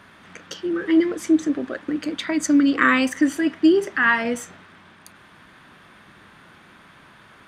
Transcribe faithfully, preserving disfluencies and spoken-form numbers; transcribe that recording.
the camera. I know it seems simple, but like I tried so many eyes because like these eyes,